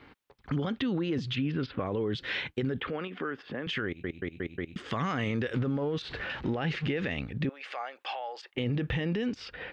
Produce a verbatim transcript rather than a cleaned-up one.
What do we as Jesus followers in the twenty-first century find the most life-giving? Do we find Paul's independence